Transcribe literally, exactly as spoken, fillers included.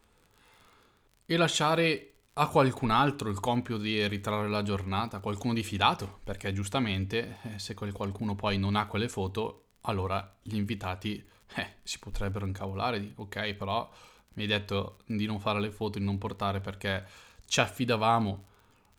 E lasciare a qualcun altro il compito di ritrarre la giornata, qualcuno di fidato, perché giustamente eh, se quel qualcuno poi non ha quelle foto, allora gli invitati eh, si potrebbero incavolare di ok, però mi hai detto di non fare le foto, di non portare perché ci affidavamo